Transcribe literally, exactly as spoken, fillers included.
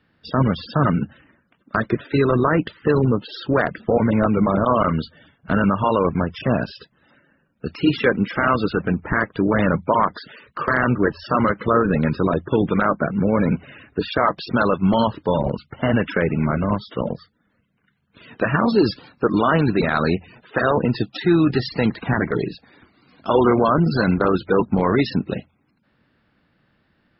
Summer sun. I could feel a light film of sweat forming under my arms and in the hollow of my chest. The T-shirt and trousers had been packed away in a box, crammed with summer clothing until I pulled them out that morning, the sharp smell of mothballs penetrating my nostrils. The houses that lined the alley fell into two distinct categories, older ones and those built more recently.